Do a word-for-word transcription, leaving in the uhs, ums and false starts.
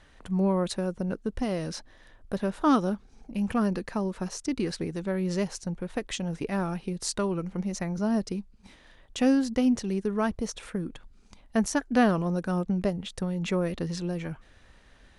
more at her than at the pears, but her father, inclined to cull fastidiously the very zest and perfection of the hour he had stolen from his anxiety, chose daintily the ripest fruit, and sat down on the garden bench to enjoy it at his leisure.